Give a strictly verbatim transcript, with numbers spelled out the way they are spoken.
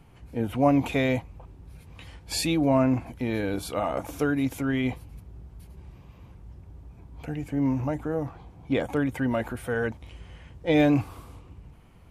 is one K. C one is uh, thirty-three, thirty-three micro, yeah, thirty-three microfarad. And